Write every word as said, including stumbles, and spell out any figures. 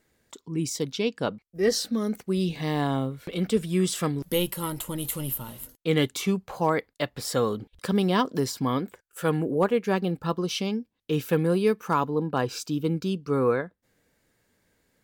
Lisa Jacob. This month we have interviews from Baycon twenty twenty-five in a two-part episode. Coming out this month from Water Dragon Publishing, A Familiar Problem by Stephen D. Brewer.